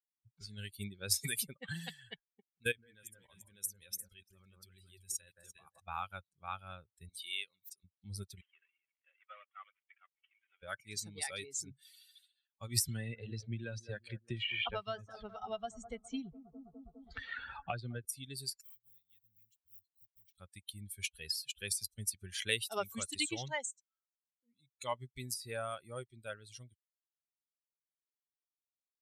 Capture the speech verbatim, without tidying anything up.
Das innere Kind, ich weiß nicht genau. Ne, ich bin erst im, ich bin erst im ersten Drittel, aber natürlich jede Seite wahrer, wahrer denn je und, und muss natürlich jeder, ja, ich war damals im bekannten Kinderwerk lesen, muss auch jetzt, aber wissen wir, Alice Miller ist sehr kritisch. Aber was, aber, aber was ist der Ziel? Also mein Ziel ist es, glaube ich, jeder Mensch braucht Coping-Strategien für Stress. Stress ist prinzipiell schlecht. Aber fühlst Cortison. Du dich gestresst? Ich glaube, ich bin sehr, ja, ich bin teilweise schon gestresst.